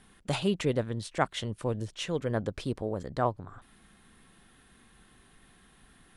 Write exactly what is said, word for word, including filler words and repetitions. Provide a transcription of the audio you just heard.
The hatred of instruction for the children of the people was a dogma.